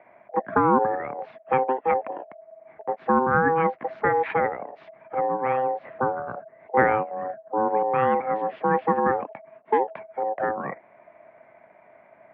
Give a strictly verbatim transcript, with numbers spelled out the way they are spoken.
The coal mines can be emptied, but so long as the sun shines and the rains fall, Niagara will remain as a source of light, heat, and power.